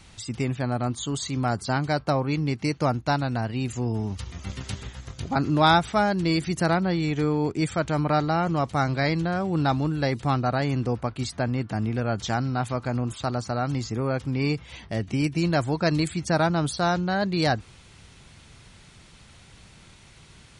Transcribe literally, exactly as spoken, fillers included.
sy teny Fianarantsoa sy Mahajanga taorininy teto Antananarivo. No hafa ny fitsarana ireo efatra mirala no ampangaina ho namono ilay mpandaray indo-pakistanais Daniel Rajan afaka noho ny fisalasalana izy ireo araka ny didy navoaka ny fitsarana misahana ny ady